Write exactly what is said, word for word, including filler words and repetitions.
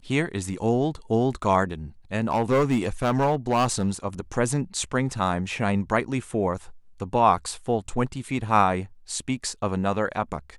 Here is the old, old garden, and although the ephemeral blossoms of the present springtime shine brightly forth, the box, full twenty feet high, speaks of another epoch.